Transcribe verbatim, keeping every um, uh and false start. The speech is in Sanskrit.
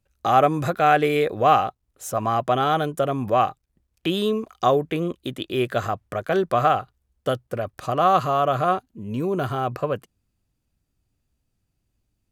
आरम्भकाले वा समापनानन्तरं वा टीम् औटिङ्ग् इति एकः प्रकल्पः तत्र फलाहारः न्यूनः भवति